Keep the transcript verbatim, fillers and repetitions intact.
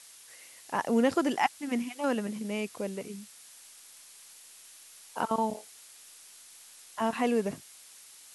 ع- وناخد الاكل من هنا ولا من هناك ولا ايه؟ او او حلو ده.